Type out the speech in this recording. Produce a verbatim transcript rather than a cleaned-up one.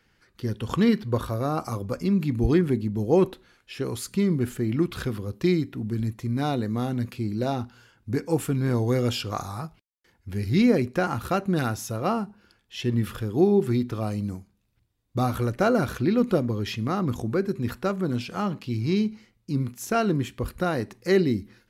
כי התוכנית בחרה ארבעים גיבורים וגיבורות שעוסקים בפעילות חברתית ובנתינה למען הקהילה באופן מעורר השראה, והיא הייתה אחת מהעשרה שנבחרו והתראינו. בהחלטה להכליל אותה ברשימה המכובדת נכתב בין השאר כי היא אימצה למשפחתה את אלי,